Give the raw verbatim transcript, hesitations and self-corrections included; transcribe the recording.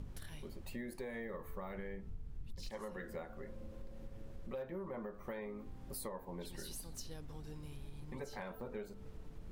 はい、was it Tuesday or Friday? I can't remember exactly. But I do remember praying the sorrowful mysteries. In the pamphlet, there's a